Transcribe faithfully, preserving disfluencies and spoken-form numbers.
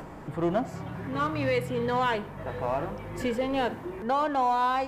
¿Frunas? No, mi vecino, no hay. ¿Se acabaron? Sí, señor. No, no hay.